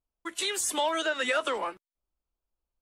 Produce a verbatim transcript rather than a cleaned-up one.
Your team's smaller than the other one.